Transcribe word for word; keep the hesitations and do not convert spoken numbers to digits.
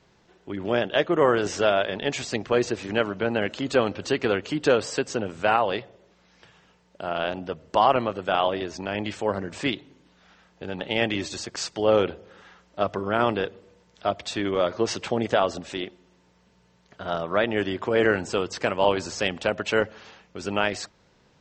we went. Ecuador is uh, an interesting place if you've never been there. Quito in particular. Quito sits in a valley, uh, and the bottom of the valley is nine thousand four hundred feet. And then the Andes just explode up around it up to uh, close to twenty thousand feet, uh, right near the equator. And so it's kind of always the same temperature. It was a nice